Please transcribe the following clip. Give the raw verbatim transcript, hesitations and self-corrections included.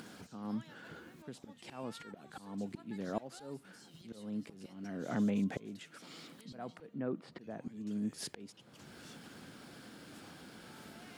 com. Chris McAllister dot com will get you there also. The link is on our, our main page. But I'll put notes to that meeting space.